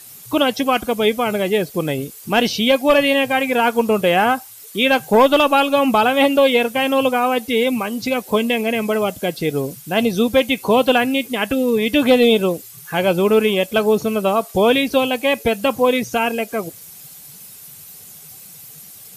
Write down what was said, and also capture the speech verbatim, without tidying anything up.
వచ్చి పట్టుకపోయి పండుగ చేసుకున్నాయి. మరి షియ్య కూర తినే కాడికి రాకుంటుంటాయా? ఈడ కోతుల బలగం బలమేందో ఎరకాయనోళ్ళు కాబట్టి మంచిగా కొండంగానే ఎంబడి పట్టుకొచ్చిర్రు. దాన్ని చూపెట్టి కోతులన్నిటిని అటు ఇటు గెదిమిర్రు. అగా చూడురి ఎట్లా కూర్చున్నదో, పోలీసు వాళ్ళకే పెద్ద పోలీసు సార్ లెక్క